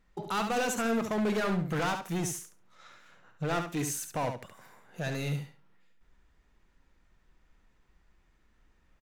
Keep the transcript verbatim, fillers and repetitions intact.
اول از همه میخوام بگم رپ ویز رپ ویز پاپ، یعنی